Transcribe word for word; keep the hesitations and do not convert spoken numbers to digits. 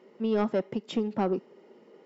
me of a picturing public